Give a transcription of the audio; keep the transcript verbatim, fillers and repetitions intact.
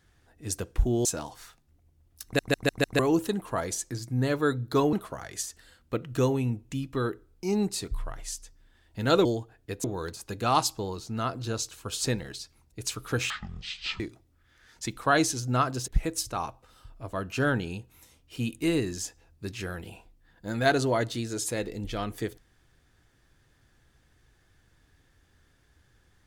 is the pool itself. That, that, that, that growth in Christ is never going to Christ, but going deeper into Christ. In other words, the gospel is not just for sinners, it's for Christians too. See, Christ is not just a pit stop of our journey, he is the journey. And that is why Jesus said in John fifteen,